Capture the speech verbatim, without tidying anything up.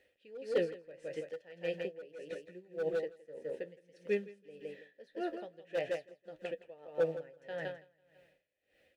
He also requested that I make a waste blue water silk for Missus Grimsby, as work on the dress would not require all my time.